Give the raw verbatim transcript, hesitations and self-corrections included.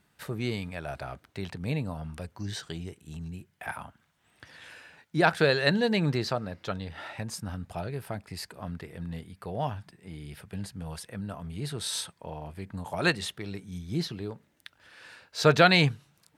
forvirring, eller der er delte meninger om, hvad Guds rige egentlig er. I aktuel anledning, det er sådan, at Johnny Hansen, han prædikede faktisk om det emne i går, i forbindelse med vores emne om Jesus, og hvilken rolle det spiller i Jesu liv. Så Johnny,